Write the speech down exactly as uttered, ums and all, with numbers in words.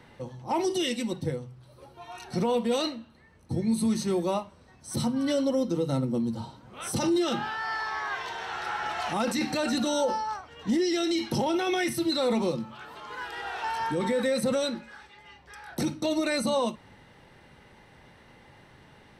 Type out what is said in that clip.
아무도 얘기 못해요. 그러면 공소시효가 삼 년으로 늘어나는 겁니다. 삼 년! 아직까지도 일 년이 더 남아 있습니다, 여러분. 여기에 대해서는 특검을 해서